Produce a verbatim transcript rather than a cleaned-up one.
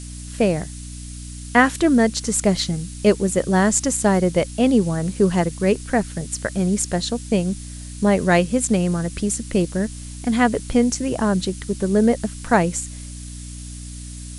Fair. After much discussion, it was at last decided that anyone who had a great preference for any special thing might write his name on a piece of paper and have it pinned to the object with the limit of price